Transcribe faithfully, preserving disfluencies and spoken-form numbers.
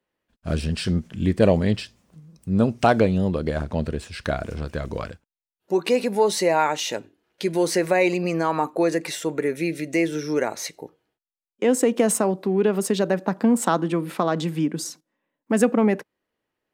A gente literalmente não está ganhando a guerra contra esses caras até agora. Por que que você acha que você vai eliminar uma coisa que sobrevive desde o Jurássico? Eu sei que a essa altura você já deve estar cansado de ouvir falar de vírus, mas eu prometo